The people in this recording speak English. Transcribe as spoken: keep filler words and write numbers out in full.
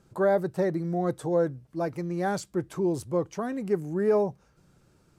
gravitating more toward, like in the Asper Tools book, trying to give real